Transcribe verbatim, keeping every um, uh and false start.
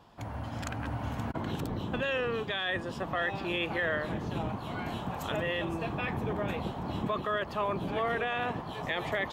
Hello guys, it's F R T A here. I'm in Boca Raton, Florida. Amtrak